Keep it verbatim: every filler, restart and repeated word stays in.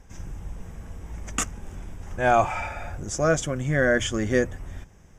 Now, this last one here actually hit